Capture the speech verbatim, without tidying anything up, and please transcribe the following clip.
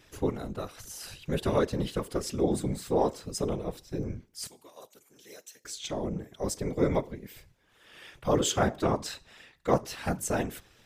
von Andacht. Ich möchte heute nicht auf das Losungswort, sondern auf den zugeordneten Lehrtext schauen aus dem Römerbrief. Paulus schreibt dort: Gott hat sein